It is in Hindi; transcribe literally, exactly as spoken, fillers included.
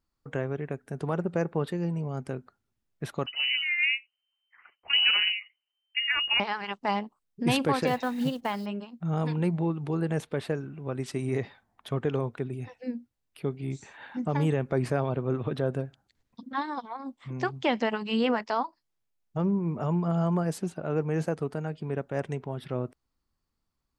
ड्राइवर ही रखते हैं, तुम्हारे तो पैर पहुंचेगा ही नहीं वहां तक। इसको है मेरा पैर, नहीं स्पेशल, पहुंचेगा तो हम हील पहन लेंगे। हाँ हम्म, नहीं, बोल बोल देना स्पेशल वाली चाहिए, छोटे लोगों के लिए, हम्म, क्योंकि अमीर हैं, पैसा हमारे पास बहुत ज्यादा है। हाँ हाँ, तुम हम्म। क्या करोगे ये बताओ। हम हम हम ऐसे, अगर मेरे साथ होता ना कि मेरा पैर नहीं पहुंच रहा होता,